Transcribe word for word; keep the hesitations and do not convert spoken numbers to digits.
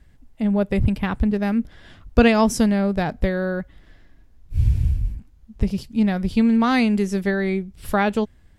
and what they think happened to them. But I also know that they're, the, you know, the human mind is a very fragile,